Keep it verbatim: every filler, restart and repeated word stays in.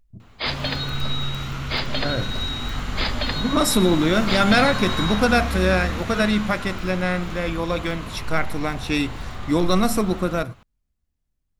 Evet. Bu nasıl oluyor? Ya merak ettim. Bu kadar e, o kadar iyi paketlenen ve yola gön çıkartılan şey yolda nasıl bu kadar